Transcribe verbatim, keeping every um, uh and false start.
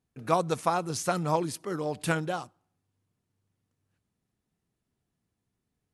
God the Father, Son, and Holy Spirit all turned up.